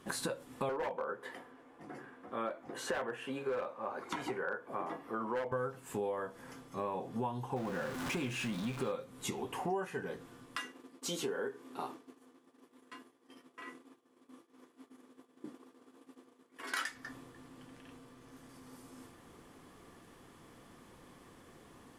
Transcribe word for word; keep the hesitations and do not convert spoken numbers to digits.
呃 robot， 呃下边是一个呃机器人啊 ，a robot for 呃 one holder， 这是一个酒托式的机器人啊。